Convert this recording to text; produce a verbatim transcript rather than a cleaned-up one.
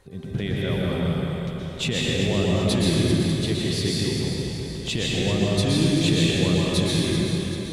Into P F L. Check one, two. Check your signal. Check one, two. Check one, two.